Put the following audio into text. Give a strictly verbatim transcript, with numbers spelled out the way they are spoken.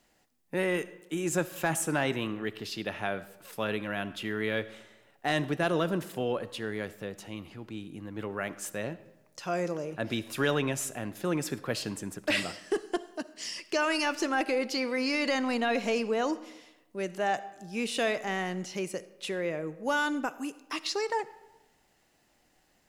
It is a fascinating Rikishi to have floating around Juryo. And with that eleven four at Juryo thirteen, he'll be in the middle ranks there. Totally. And be thrilling us and filling us with questions in September. Going up to Makuuchi Ryuden, we know he will, with that Yusho, and he's at Juryo one, but we actually don't